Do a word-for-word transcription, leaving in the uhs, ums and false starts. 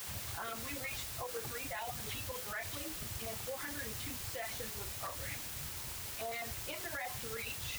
Um, we reached over three thousand people directly in four hundred two sessions of programming. And indirect reach